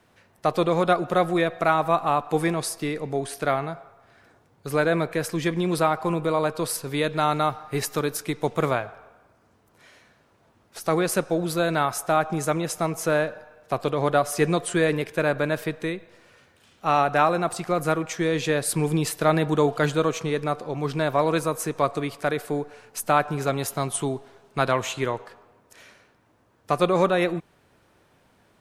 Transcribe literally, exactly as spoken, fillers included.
Tato dohoda upravuje práva a povinnosti obou stran. Vzhledem ke služebnímu zákonu byla letos vyjednána historicky poprvé. Vztahuje se pouze na státní zaměstnance, tato dohoda sjednocuje některé benefity a dále například zaručuje, že smluvní strany budou každoročně jednat o možné valorizaci platových tarifů státních zaměstnanců na další rok. Tato dohoda je